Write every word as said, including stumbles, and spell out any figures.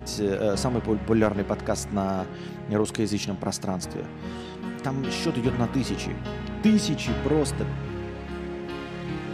самый популярный подкаст на русскоязычном пространстве. Там счет идет на тысячи. Тысячи просто.